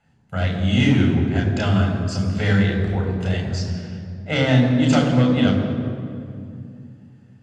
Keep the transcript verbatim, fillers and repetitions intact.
right? You have done some very important things. And you talked about, you know,